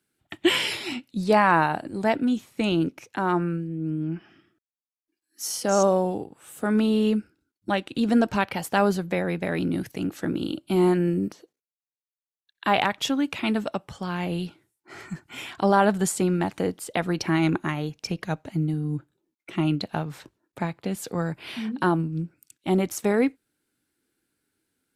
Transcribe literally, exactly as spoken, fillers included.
Yeah, let me think. Um, so for me, like even the podcast, that was a very, very new thing for me. And I actually kind of apply a lot of the same methods every time I take up a new kind of practice or, mm-hmm. um, and it's very